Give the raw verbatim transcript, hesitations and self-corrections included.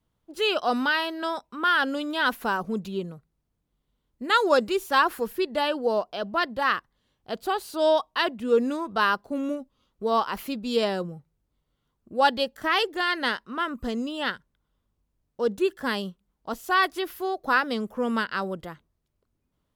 gye ɔman no maa no nya afahodie no. Na wɔdi saa fofidae wɔ ɛbɔda a ɛtɔ so aduonu baako mu wɔ afe biara mu. Wɔde kae Ghana mampanin a ɔdi kan Ɔsagyefo Kwame Nkrumah awoda.